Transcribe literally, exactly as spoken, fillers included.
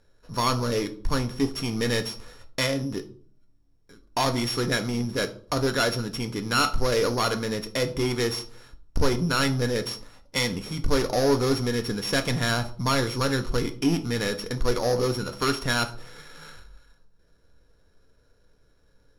Vonleh playing fifteen minutes, and obviously that means that other guys on the team did not play a lot of minutes. Ed Davis played nine minutes, and he played all of those minutes in the second half. Meyers Leonard played eight minutes and played all those in the first half.